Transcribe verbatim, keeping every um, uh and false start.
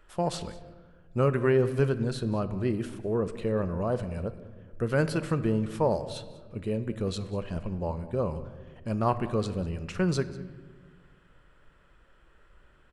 falsely. No degree of vividness in my belief, or of care in arriving at it, prevents it from being false, again because of what happened long ago, and not because of any intrinsic